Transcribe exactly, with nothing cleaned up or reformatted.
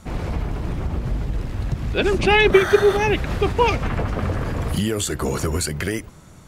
Let him try and be diplomatic. What the fuck? Years ago, there was a great